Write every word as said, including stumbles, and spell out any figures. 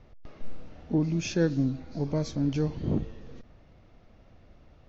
Olúṣẹ́gun Ọbásanjọ́.